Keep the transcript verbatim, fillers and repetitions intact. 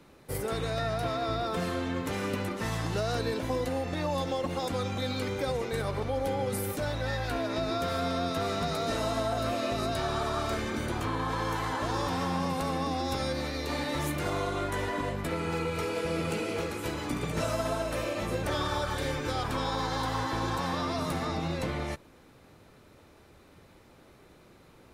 سلام لا للحروب ومرحبا بالكون يغمر السلام.